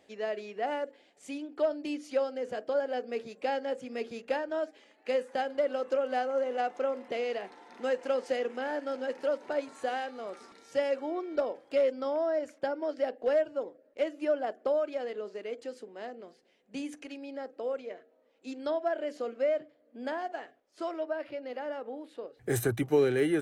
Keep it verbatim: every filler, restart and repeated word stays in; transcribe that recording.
Solidaridad sin condiciones a todas las mexicanas y mexicanos que están del otro lado de la frontera, nuestros hermanos, nuestros paisanos. Segundo, que no estamos de acuerdo, es violatoria de los derechos humanos, discriminatoria y no va a resolver nada, solo va a generar abusos. Este tipo de leyes